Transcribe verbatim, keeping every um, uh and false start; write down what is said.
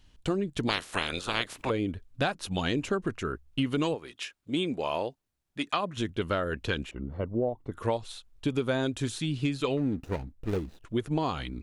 Turning to my friends, I explained, "That's my interpreter, Ivanovich." Meanwhile, the object of our attention had walked across to the van to see his own trunk placed with mine.